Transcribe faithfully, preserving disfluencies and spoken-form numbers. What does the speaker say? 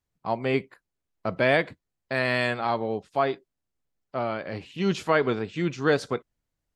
I'll make a bag and I will fight uh, a huge fight with a huge risk, but